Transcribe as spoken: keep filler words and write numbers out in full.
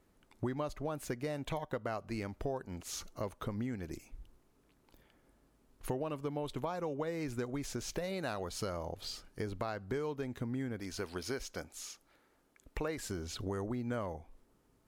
we must once again talk about the importance of community. For one of the most vital ways that we sustain ourselves is by building communities of resistance, places where we know